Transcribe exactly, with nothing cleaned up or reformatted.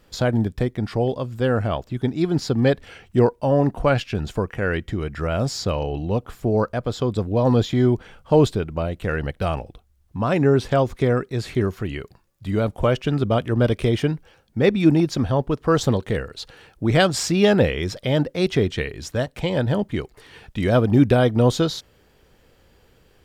deciding to take control of their health. You can even submit your own questions for Carrie to address, so look for episodes of Wellness U hosted by Carrie McDonald. Miners Healthcare is here for you. Do you have questions about your medication? Maybe you need some help with personal cares. We have C N As and H H As that can help you. Do you have a new diagnosis?